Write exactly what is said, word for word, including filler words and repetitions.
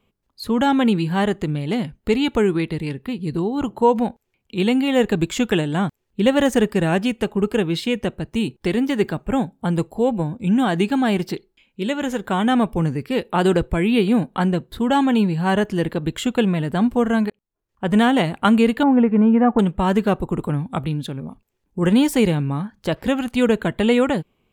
சூடாமணி விஹாரத்து மேல பெரிய பழுவேட்டரையருக்கு ஏதோ ஒரு கோபம். இலங்கையில இருக்க பிக்ஷுக்கள் எல்லாம் இளவரசருக்கு ராஜ்யத்தை கொடுக்கற விஷயத்த பத்தி தெரிஞ்சதுக்கு அப்புறம் அந்த கோபம் இன்னும் அதிகமாயிருச்சு. இளவரசர் காணாம போனதுக்கு அதோட பழியையும் அந்த சூடாமணி விஹாரத்துல இருக்க பிக்ஷுக்கள் மேலதான் போடுறாங்க. அதனால அங்க இருக்கவங்களுக்கு நீங்க தான் கொஞ்சம் பாதுகாப்பு கொடுக்கணும் அப்படின்னு சொல்லுவான். உடனே செய்யற அம்மா சக்கரவர்த்தியோட கட்டளையோட